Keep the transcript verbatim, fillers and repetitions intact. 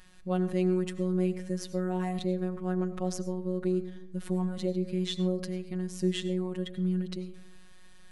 One thing which will make this variety of employment possible will be the form that education will take in a socially ordered community.